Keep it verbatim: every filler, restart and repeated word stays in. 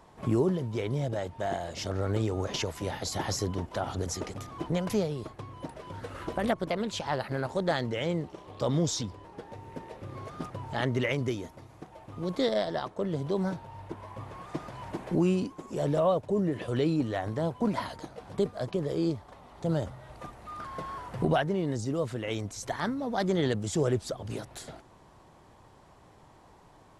يقول لك دي عينيها بقت بقى شرانيه ووحشه وفيها حسد وبتاع حاجات زي كده، نعمل فيها ايه؟ قال لك ما تعملش حاجه، احنا ناخدها عند عين طاموسي عند العين ديت وتقلع كل هدومها ويقلعوها كل الحلي اللي عندها كل حاجه تبقى كده ايه تمام، وبعدين ينزلوها في العين تستحمى وبعدين يلبسوها لبس ابيض.